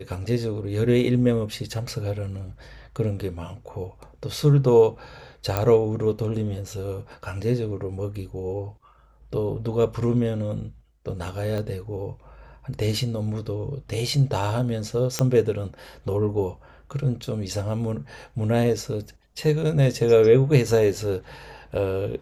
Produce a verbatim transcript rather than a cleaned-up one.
강제적으로 열애 일명 없이 참석하려는 그런 게 많고, 또 술도 좌로 우로 돌리면서 강제적으로 먹이고, 또 누가 부르면은 또 나가야 되고, 대신 업무도 대신 다 하면서 선배들은 놀고, 그런 좀 이상한 문, 문화에서 최근에 제가 외국 회사에서 어,